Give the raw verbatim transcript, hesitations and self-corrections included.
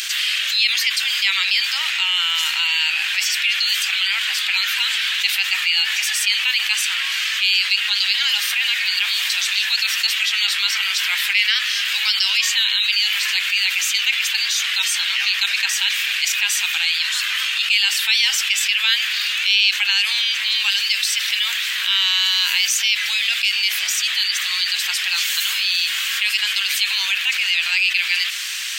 Y hemos hecho un llamamiento a, a ese espíritu de echar mano, de esperanza, de fraternidad, que se sientan en casa, que ven, cuando vengan a la ofrena, que vendrán muchos, mil cuatrocientas personas más a nuestra ofrena, o cuando hoy se han venido a nuestra crida, que sientan que están en su casa, ¿no? Que el Capi Casal es casa para ellos, y que las fallas que sirvan eh, para dar un, un balón de oxígeno a, a ese pueblo que necesita en este momento esta esperanza, ¿no? Y creo que tanto Lucía como Berta, que de verdad que creo que han hecho